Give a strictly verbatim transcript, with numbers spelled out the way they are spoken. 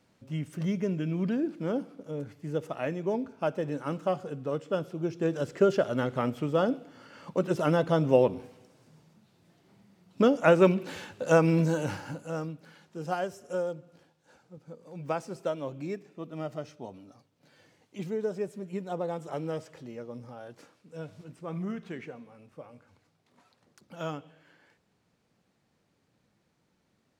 Die Fliegende Nudel, ne, dieser Vereinigung, hat ja den Antrag in Deutschland zugestellt, als Kirche anerkannt zu sein und ist anerkannt worden. Ne? Also, ähm, ähm, das heißt, äh, um was es dann noch geht, wird immer verschwommener. Ich will das jetzt mit Ihnen aber ganz anders klären halt, äh, und zwar mythisch am Anfang. Äh,